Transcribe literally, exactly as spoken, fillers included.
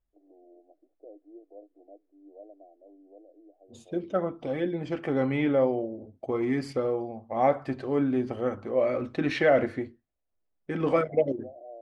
انه مفيش تقدير برضه مادي ولا معنوي ولا اي حاجه بس خالص. انت كنت قايل لي ان شركة جميلة وكويسة، وقعدت تقول لي تغ... قلت لي شعر فيه، ايه اللي غير رأيك؟